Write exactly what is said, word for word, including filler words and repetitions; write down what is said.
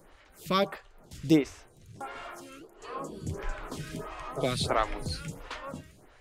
Fuck this. Посрамус.